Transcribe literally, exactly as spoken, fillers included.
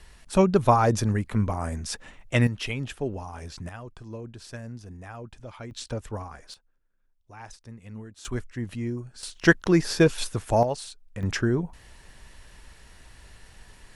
So it divides and recombines, and in changeful wise, now to low descends, and now to the heights doth rise. Last in inward swift review, strictly sifts the false and true.